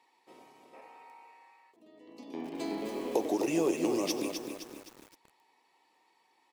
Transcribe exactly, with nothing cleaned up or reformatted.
Ocurrió en un hospital.